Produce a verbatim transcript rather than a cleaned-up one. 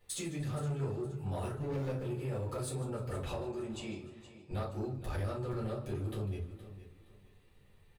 దృష్టి విధానంలో మార్పు వల్ల కలిగే అవకాశం ఉన్న ప్రభావం గురించి నాకు భయాందోళన పెరుగుతుంది.